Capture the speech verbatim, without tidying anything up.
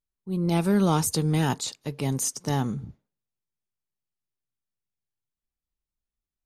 We never lost a match against them.